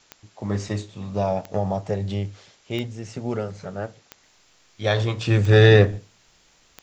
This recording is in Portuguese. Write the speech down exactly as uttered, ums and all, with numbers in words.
comecei a estudar uma matéria de redes e segurança, né? E a gente vê